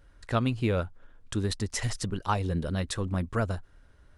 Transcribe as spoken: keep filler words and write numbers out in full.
coming here to this detestable island, and I told my brother,